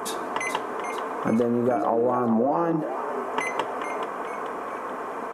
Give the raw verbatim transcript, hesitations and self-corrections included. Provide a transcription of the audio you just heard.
And then you got alarm one.